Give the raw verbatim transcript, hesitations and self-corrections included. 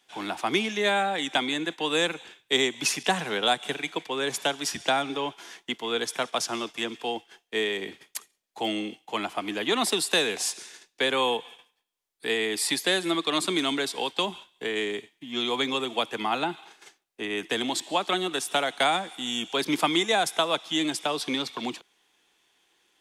con la familia y también de poder eh, visitar, ¿verdad? Qué rico poder estar visitando y poder estar pasando tiempo eh, con, con la familia. Yo no sé ustedes, pero eh, si ustedes no me conocen, mi nombre es Otto. Eh, yo, yo vengo de Guatemala. Eh, tenemos cuatro años de estar acá y pues mi familia ha estado aquí en Estados Unidos por mucho tiempo.